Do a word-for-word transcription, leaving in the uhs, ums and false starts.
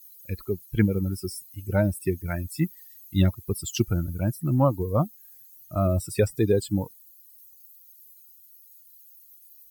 е тук, примерно, нали, с игране с тия граници и някой път с чупане на граници на моя глава, а, с ясната идея, че мога